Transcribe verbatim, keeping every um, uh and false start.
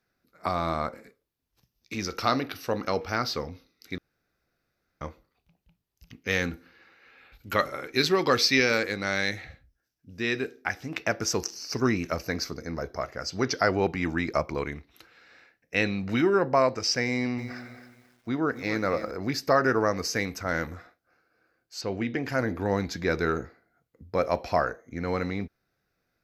Uh, he's a comic from El Paso. He, and Gar- Israel Garcia and I did, I think, episode three of Thanks for the Invite podcast, which I will be re-uploading. And we were about the same, we were in, a, we started around the same time. So we've been kind of growing together, but apart. You know what I mean?